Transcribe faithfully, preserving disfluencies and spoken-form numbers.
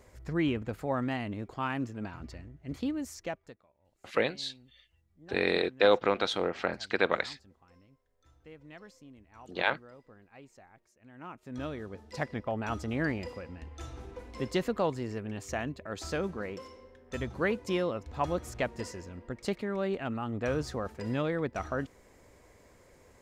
three of the four men who climbed the mountain, and he was skeptical. Friends, te, te hago preguntas sobre Friends. ¿Qué te parece? Ya. Technical mountaineering equipment. The difficulties of an ascent are so great that a great deal of public skepticism, particularly among those who are familiar with the hard